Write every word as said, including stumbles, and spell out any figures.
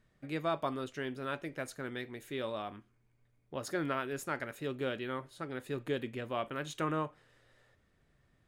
give up on those dreams, and I think that's going to make me feel, um, well, it's going to not, it's not going to feel good, you know? It's not going to feel good to give up, and I just don't know.